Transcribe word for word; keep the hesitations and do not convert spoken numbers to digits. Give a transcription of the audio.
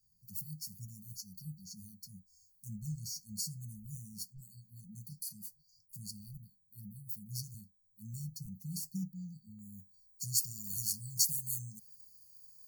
But the fact that God actually characters, you had to embellish in so many ways, or outright make up stuff for his autobiography. Was it a, a need to impress people, or just uh, his long-standing